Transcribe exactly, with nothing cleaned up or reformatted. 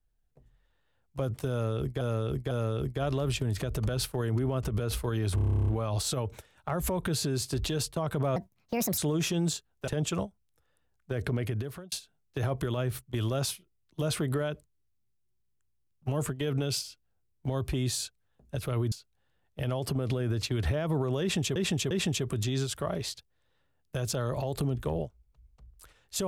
But uh, God, God loves you, and He's got the best for you, and we want the best for you as well. So our focus is to just talk about here's some solutions that are intentional, that can make a difference, to help your life be less less regret, more forgiveness, more peace. That's why we, and ultimately that you would have a relationship relationship relationship with Jesus Christ. That's our ultimate goal. So